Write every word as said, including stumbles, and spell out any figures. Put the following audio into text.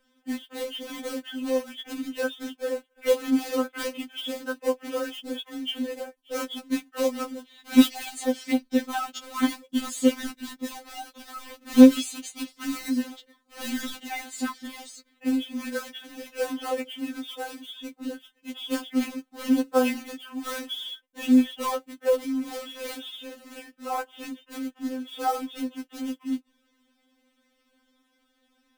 Especially when the war between justice and getting over ninety percent of the population is considered such a big problem. We have to think about one in seven people worldwide, maybe sixty-five years. We only have suffers, and we don't really know if you find sickness. It's just like when the body gets worse, then you start becoming more sensitive and blood sensitivity and sound sensitivity.